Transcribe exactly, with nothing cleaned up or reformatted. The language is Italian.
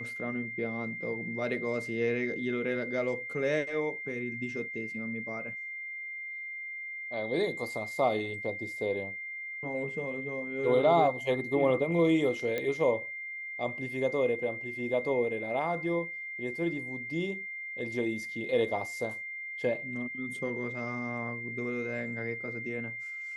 strano impianto, varie cose, glielo regalò Cleo per il diciottesimo, mi pare. Eh, vedi che costano assai gli impianti stereo. No, lo so, lo so. Io... Dove là, cioè, come lo tengo io, cioè io ho amplificatore, preamplificatore, la radio, il lettore D V D e il giradischi e le casse. Cioè, no, non so cosa, dove lo tenga, che cosa tiene.